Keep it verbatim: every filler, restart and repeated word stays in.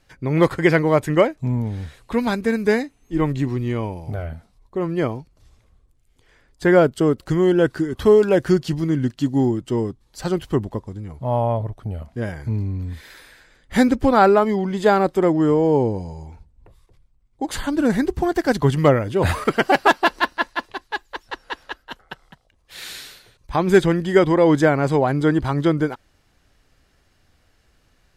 넉넉하게 잔 것 같은 걸? 음. 그러면 안 되는데? 이런 기분이요. 네. 그럼요. 제가 저 금요일날 그 토요일날 그 기분을 느끼고 저 사전 투표를 못 갔거든요. 아 그렇군요. 예. 음. 핸드폰 알람이 울리지 않았더라고요. 꼭 사람들은 핸드폰할 때까지 거짓말을 하죠. 밤새 전기가 돌아오지 않아서 완전히 방전된